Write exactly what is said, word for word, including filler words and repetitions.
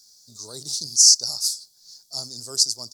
grating stuff um, in verses one